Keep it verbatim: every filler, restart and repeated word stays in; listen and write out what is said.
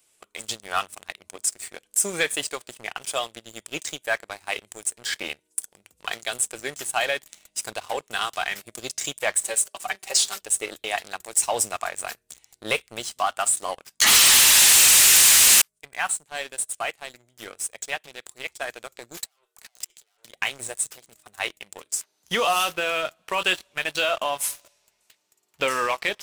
und Ingenieuren von Hi-Impuls geführt. Zusätzlich durfte ich mir anschauen, wie die Hybridtriebwerke bei Hi-Impuls entstehen. Und mein ganz persönliches Highlight, ich konnte hautnah bei einem Hybrid-Triebwerkstest auf einem Teststand des D L R in Lambolzhausen dabei sein. Leck mich, war das laut. Im ersten Teil des zweiteiligen Videos erklärt mir der Projektleiter Doktor Guter die eingesetzte Technik von Hi-Impuls. You are the project manager of the rocket.